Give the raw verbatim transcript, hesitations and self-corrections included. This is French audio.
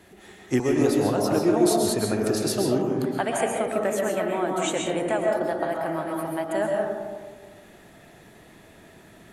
Et vous voyez, à ce moment-là, c'est la violence, c'est la manifestation, oui. Avec cette préoccupation également du chef de l'État, votre apparaît comme un réformateur,